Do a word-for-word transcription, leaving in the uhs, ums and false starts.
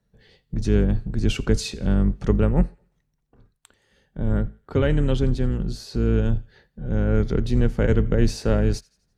gdzie, gdzie szukać problemu. Kolejnym narzędziem z rodziny Firebase'a jest